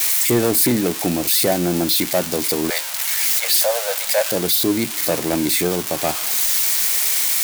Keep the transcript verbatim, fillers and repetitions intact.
Era el fill del comerciant emancipat del tauler i estava dedicat a l'estudi per la missió del papà.